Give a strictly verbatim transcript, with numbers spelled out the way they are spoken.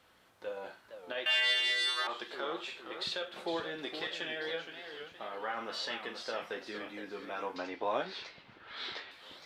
the night out the coach, except for in the kitchen area, uh, around the sink and stuff, they do do the metal mini blinds.